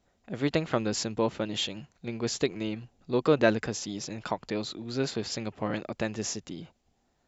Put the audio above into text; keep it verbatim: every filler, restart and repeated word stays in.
everything from the simple furnishing linguistic name local delicacies and cocktails oozes with Singaporean authenticity